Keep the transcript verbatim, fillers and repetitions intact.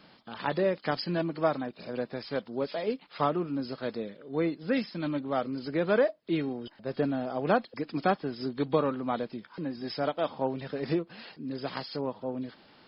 حدا كابسنا مقبار نايت حبرتسب وصعي فالول نزخده وي زي سنه مقبار نزغبره ايو بتنا اولاد قطمتات زغبرلو معناتي نزي سرقه خوني خيلو نزي حسوه خوني